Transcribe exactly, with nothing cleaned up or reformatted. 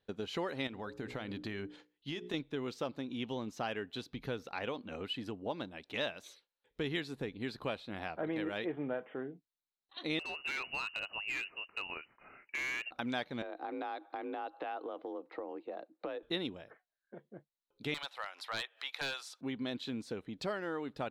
the shorthand work they're trying to do, you'd think there was something evil inside her just because, I don't know, she's a woman, I guess. But here's the thing. Here's a question I have. I mean, okay, right? Isn't that true? And I'm not gonna. I'm not. I'm not that level of troll yet. But anyway, Game of Thrones, right? Because we've mentioned Sophie Turner. We've talked